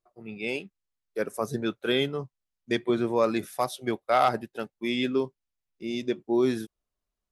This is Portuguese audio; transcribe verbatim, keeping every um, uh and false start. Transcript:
com ninguém, quero fazer meu treino, depois eu vou ali, faço meu cardio tranquilo, e depois